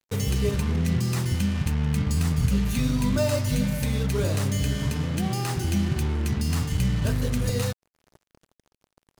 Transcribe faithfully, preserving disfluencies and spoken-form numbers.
You make it feel brand new. Nothing really